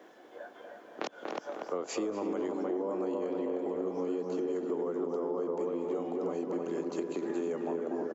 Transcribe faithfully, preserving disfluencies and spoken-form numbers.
Афина, марихуана, я не курю, но я тебе говорю, давай перейдем к моей библиотеке, где я могу